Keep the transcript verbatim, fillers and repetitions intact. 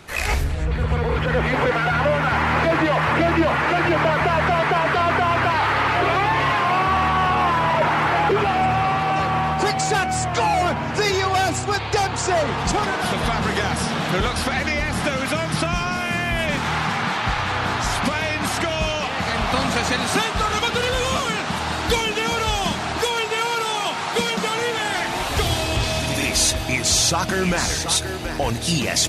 Quick shot, score! The U S with Dempsey! To Fabregas, who looks for Iniesta, who's onside! Spain score! Entonces el centro, remate de gol! Gol de oro! Gol de oro! Gol de Oribe! Gol! This is Soccer Matters on E S